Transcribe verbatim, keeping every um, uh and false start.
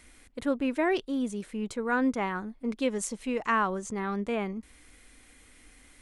It will be very easy for you to run down and give us a few hours now and then.